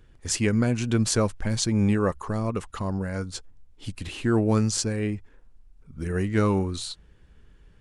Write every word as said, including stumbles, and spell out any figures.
As he imagined himself passing near a crowd of comrades, he could hear one say, "There he goes."